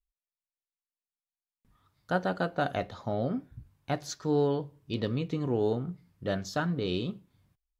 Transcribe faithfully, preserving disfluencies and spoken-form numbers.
Kata-kata at home, at school, in the meeting room, dan Sunday